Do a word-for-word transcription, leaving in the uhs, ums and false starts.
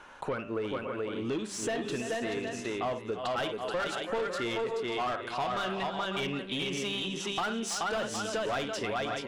Consequently, loose sentences of the type first quoted are common in easy, unstudied writing.